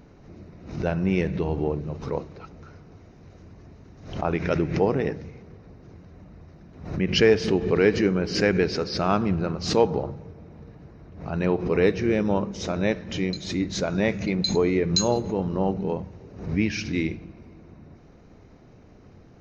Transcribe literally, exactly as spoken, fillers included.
da nije dovoljno krotak. Ali kad uporedi, mi često upoređujemo sebe sa samim sobom, a ne upoređujemo sa nečim, sa nekim koji je mnogo, mnogo višlji